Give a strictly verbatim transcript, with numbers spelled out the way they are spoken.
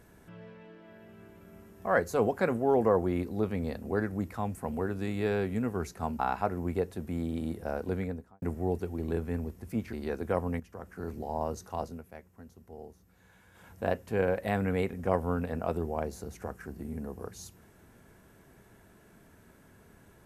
All right, so what kind of world are we living in? Where did we come from? Where did the uh, universe come? Uh, how did we get to be uh, living in the kind of world that we live in with the features, yeah, the governing structures, laws, cause and effect principles that uh, animate, govern, and otherwise uh, structure the universe?